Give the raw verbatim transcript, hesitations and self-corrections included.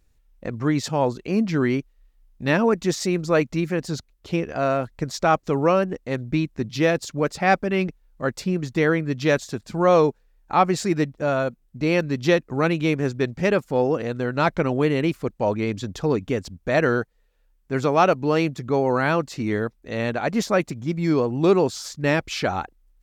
and Breece Hall's injury, now it just seems like defenses can't, uh, can stop the run and beat the Jets. What's happening? Are teams daring the Jets to throw? Obviously, the uh, Dan, the Jet running game has been pitiful, and they're not going to win any football games until it gets better. There's a lot of blame to go around here, and I just like to give you a little snapshot